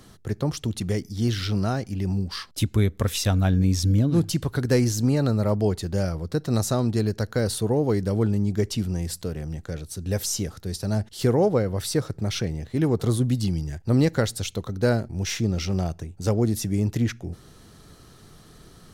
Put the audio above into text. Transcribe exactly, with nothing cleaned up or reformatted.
при том, что у тебя есть жена или муж. Типа профессиональные измены? Ну, типа когда измены на работе, да. Вот это на самом деле такая суровая и довольно негативная история, мне кажется, для всех. То есть она херовая во всех отношениях. Или вот разубеди меня. Но мне кажется, что когда мужчина женатый заводит себе интрижку